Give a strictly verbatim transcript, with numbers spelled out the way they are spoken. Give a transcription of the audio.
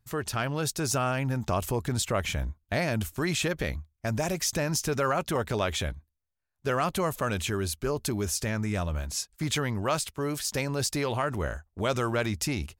For timeless design and thoughtful construction, and free shipping, and that extends to their outdoor collection. Their outdoor furniture is built to withstand the elements, featuring rust-proof stainless steel hardware, weather-ready teak,